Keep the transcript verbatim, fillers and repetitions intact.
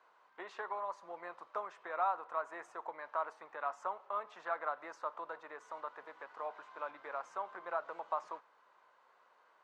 E chegou o nosso momento tão esperado, trazer seu comentário, sua interação. Antes, já agradeço a toda a direção da T V Petrópolis pela liberação. A primeira-dama passou